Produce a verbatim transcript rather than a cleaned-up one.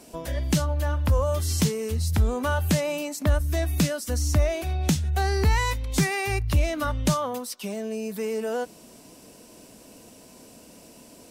Through my veins, nothing feels the same. Electric in my bones, can't leave it up.